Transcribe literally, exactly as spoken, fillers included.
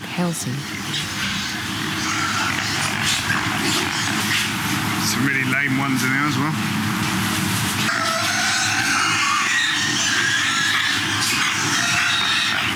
Halsey. Some really lame ones in there as well.